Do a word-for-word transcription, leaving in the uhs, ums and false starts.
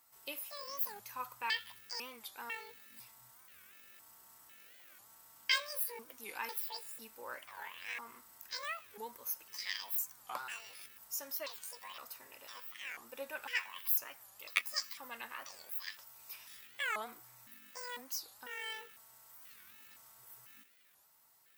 if you talk back and um with you, I keyboard um mobile speak uh, some sort of alternative, um, but I don't know how to how I know how to um and um,